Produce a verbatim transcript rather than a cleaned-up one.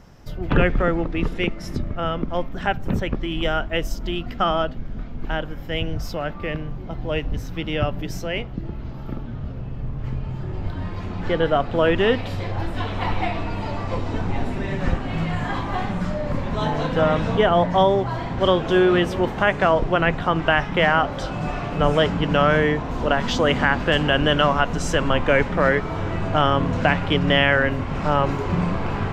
GoPro will be fixed. Um, I'll have to take the uh, S D card out of the thing so I can upload this video, obviously. Get it uploaded. And, um, yeah, I'll, I'll, what I'll do is we'll pack out when I come back out, and I'll let you know what actually happened, and then I'll have to send my GoPro um, back in there and um,